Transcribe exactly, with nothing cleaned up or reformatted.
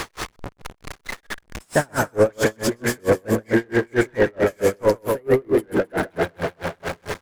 下颌神经舌分支支配了舌头飞舞的感觉。